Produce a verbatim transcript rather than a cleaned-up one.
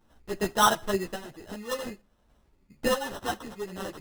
that they've got to play this energy. And really, Bill was such a good night.